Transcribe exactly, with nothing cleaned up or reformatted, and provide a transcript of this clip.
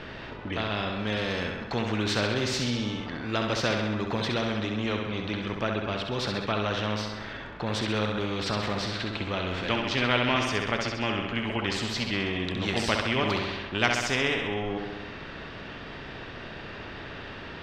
Euh, mais comme vous le savez, si l'ambassade ou le consulat même de New York ne délivre pas de passeport, ce n'est pas l'agence consulaire de San Francisco qui va le faire. Donc généralement, c'est pratiquement le plus gros des soucis de, de nos yes. compatriotes, oui. l'accès au